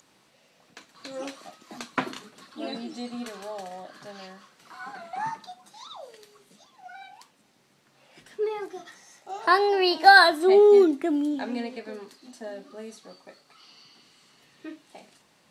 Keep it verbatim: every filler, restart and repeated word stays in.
Well, you did eat a roll at dinner. Come here, guys. Hungry, got food. Come here. I'm gonna give him to Blaze real quick. Okay.